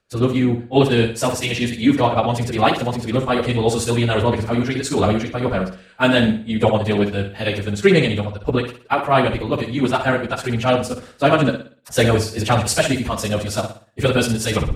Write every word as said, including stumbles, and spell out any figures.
So love you, all of the self-esteem issues that you've got about wanting to be liked and wanting to be loved by your kid will also still be in there as well because of how you were treated at school, how you were treated by your parents. And then you don't want to deal with the headache of them screaming and you don't want the public outcry when people look at you as that parent with that screaming child and stuff. So I imagine that saying no is, is a challenge, especially if you can't say no to yourself. If you're the person that says,